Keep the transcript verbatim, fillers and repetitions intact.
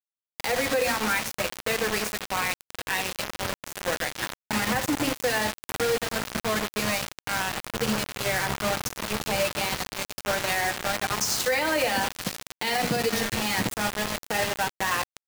everybody on my site, they're the reason why I influence the board right now. Um, I have some things that I've really been looking forward to doing uh, at the beginning of the year. I'm going to the U K again, I'm doing a tour there, I'm going to Australia, and I'm going to Japan, so I'm really excited about that.